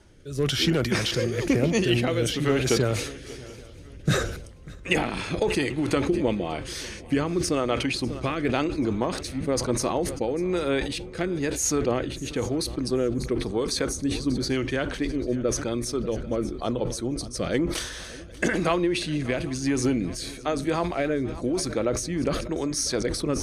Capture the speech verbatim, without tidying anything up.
sollte China die Einstellung erklären. Ich habe es befürchtet. Ja, ja, okay, gut, dann gucken wir mal. Wir haben uns dann natürlich so ein paar Gedanken gemacht, wie wir das Ganze aufbauen. Ich kann jetzt, da ich nicht der Host bin, sondern der gute Doktor Wolfsherz, nicht so ein bisschen hin und her klicken, um das Ganze doch mal andere Optionen zu zeigen. Darum nehme ich die Werte, wie sie hier sind. Also wir haben eine große Galaxie. Wir dachten uns, ja, sechshundert